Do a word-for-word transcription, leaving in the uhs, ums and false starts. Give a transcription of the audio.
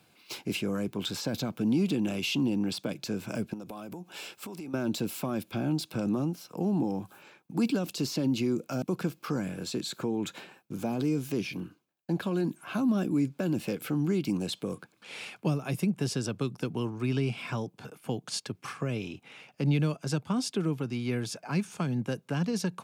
If you're able to set up a new donation in respect of Open the Bible for the amount of five pounds per month or more, we'd love to send you a book of prayers. It's called Valley of Vision. And Colin, how might we benefit from reading this book? Well, I think this is a book that will really help folks to pray. And, you know, as a pastor over the years, I've found that that is a